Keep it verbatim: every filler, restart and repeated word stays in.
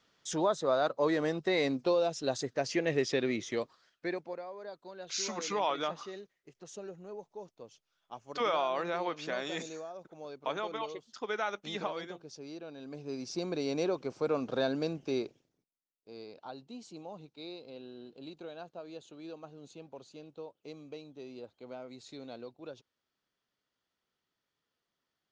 Suba se va a dar, obviamente, en todas las estaciones de servicio, pero por ahora, con la suba de la 是不是好 empresa 像 Shell, estos son los nuevos costos. 对啊，而且还会 Afortunadamente, no 便 tan 宜，elevados como de 好像 pronto 没有什么 los 特别大的必要一 incrementos 定。que se dieron en el mes de diciembre y enero, que fueron realmente eh, altísimos, y que el, el litro de nafta había subido más de un cien por ciento en veinte días, que había sido una locura.